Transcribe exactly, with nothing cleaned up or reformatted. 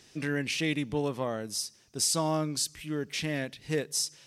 and shady boulevards, the song's pure chant hits